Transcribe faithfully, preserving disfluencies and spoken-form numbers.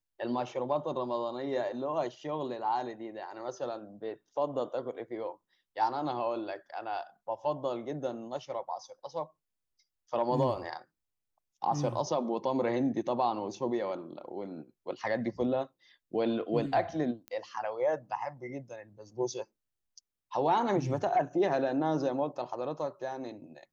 المشروبات الرمضانيه اللي هو الشغل العالي دي ده، يعني مثلا بتفضل تاكل ايه في يوم؟ يعني انا هقول لك، انا بفضل جدا ان اشرب عصير قصب في رمضان امم. يعني. عصير امم. قصب وتمر هندي طبعا وشوبيا وال... وال... والحاجات دي كلها. وال... امم. والاكل ال- الحلويات بحب جدا البسبوسه. هو انا مش امم. بتقل فيها لانها زي ما قلت لحضرتك يعني،